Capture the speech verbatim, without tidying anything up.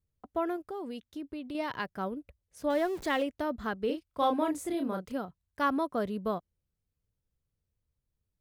ଆପଣଙ୍କ Wikipedia account ସ୍ୱୟଂଚାଳିତ ଭାବେ କମନ୍ସରେ ମଧ୍ୟ କାମ କରିବ ।